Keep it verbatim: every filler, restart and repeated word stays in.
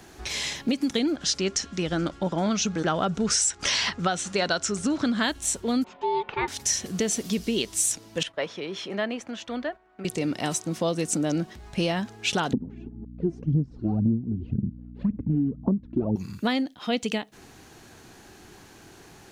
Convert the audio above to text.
Mittendrin steht deren orange-blauer Bus. Was der da zu suchen hat und die Kraft des Gebets bespreche ich in der nächsten Stunde mit dem ersten Vorsitzenden Peer Schlade. Christliches Radio München. Fakten und Glauben. Mein heutiger